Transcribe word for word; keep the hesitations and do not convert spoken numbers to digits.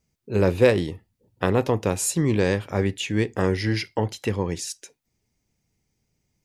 La veille, un attentat similaire avait tué un juge antiterroriste.